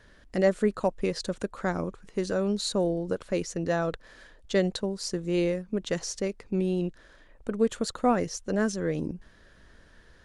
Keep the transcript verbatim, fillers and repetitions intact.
and every copyist of the crowd with his own soul that face endowed, gentle, severe, majestic, mean, but which was Christ the Nazarene.